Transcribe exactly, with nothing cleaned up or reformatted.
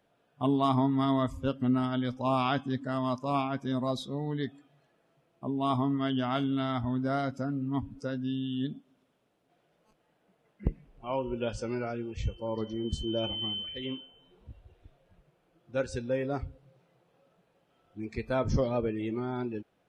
اللهم وفقنا لطاعتك وطاعة رسولك، اللهم اجعلنا هداة مهتدين. أعوذ بالله السميع العليم من الشيطان الرجيم. بسم الله الرحمن الرحيم. درس الليلة من كتاب شعب الإيمان